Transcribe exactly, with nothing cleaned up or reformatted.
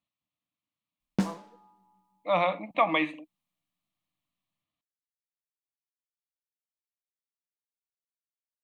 Aham, então, mas